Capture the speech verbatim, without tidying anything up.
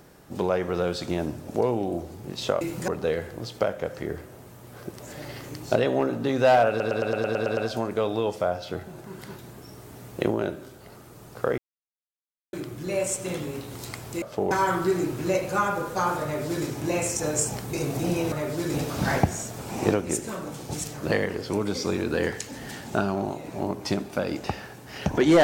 belabor those again. Whoa, it shot forward there. Let's back up here. I didn't want to do that. I just want to go a little faster. It went crazy. Blessed in it. God really blessed. God the Father has really blessed us in being have really in Christ. It'll get there. It is. We'll just leave it there. I won't, won't tempt fate. But yeah.